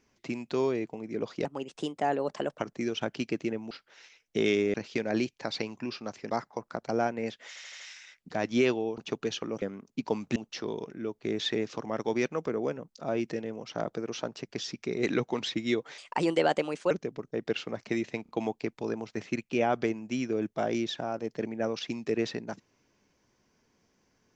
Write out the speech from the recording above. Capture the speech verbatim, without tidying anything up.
distinto, eh, con ideologías muy distintas. Luego están los partidos aquí que tienen muchos eh, regionalistas e incluso nacionales vascos, catalanes, gallegos, mucho peso lo, eh, y complica mucho lo que es eh, formar gobierno, pero bueno, ahí tenemos a Pedro Sánchez que sí que lo consiguió. Hay un debate muy fuerte porque hay personas que dicen como que podemos decir que ha vendido el país a determinados intereses nacionales